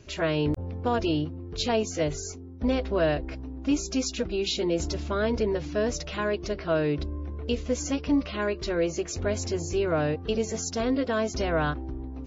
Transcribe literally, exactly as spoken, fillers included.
train, body, chassis, network. This distribution is defined in the first character code. If the second character is expressed as zero, it is a standardized error.